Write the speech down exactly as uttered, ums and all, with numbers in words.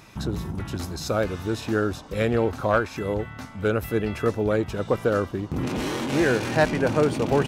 which is the site of this year's annual car show benefiting Triple H Equitherapy. We are happy to host the Horse